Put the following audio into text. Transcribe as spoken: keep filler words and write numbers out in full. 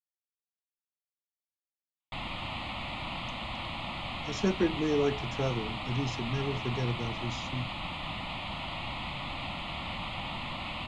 A shepherd may like to travel, but he should never forget about his sheep.